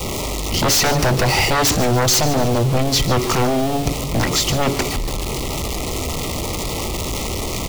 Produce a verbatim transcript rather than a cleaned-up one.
He said that the haze may worsen and the winds would come next week.